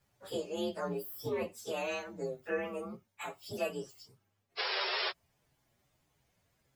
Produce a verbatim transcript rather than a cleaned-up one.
enterré dans le cimetière de Vernon à Philadelphie.